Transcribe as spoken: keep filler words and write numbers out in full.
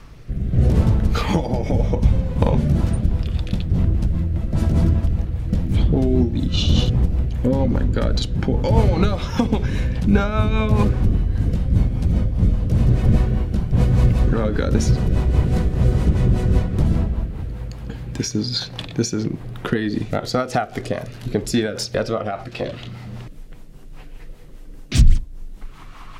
Holy sh! Oh my God! Just pour. Oh no! No! Oh God! This is. This is. This is crazy. All right, so that's half the can. You can see that's that's about half the can.